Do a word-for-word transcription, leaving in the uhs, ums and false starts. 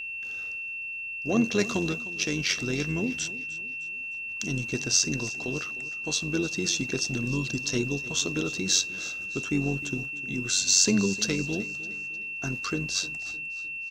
One click on the change layer mode and you get a single color possibilities, you get the multi-table possibilities, but we want to use single table and print